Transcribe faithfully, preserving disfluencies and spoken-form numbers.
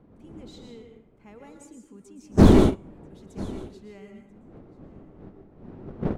听的是台湾幸福进行曲，我是节目主持人